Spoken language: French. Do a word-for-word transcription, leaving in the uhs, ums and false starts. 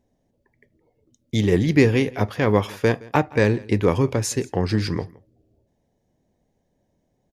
Il est libéré après avoir fait appel et doit repasser en jugement.